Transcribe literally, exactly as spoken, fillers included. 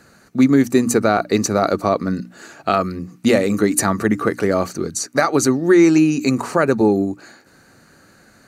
We moved into that into that apartment, um, yeah, in Greektown pretty quickly afterwards. That was a really incredible